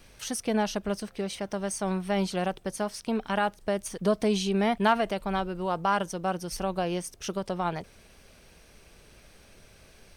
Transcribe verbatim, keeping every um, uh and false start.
Wszystkie nasze placówki oświatowe są w węźle radpecowskim, a Radpec do tej zimy, nawet jak ona by była bardzo, bardzo sroga, jest przygotowany.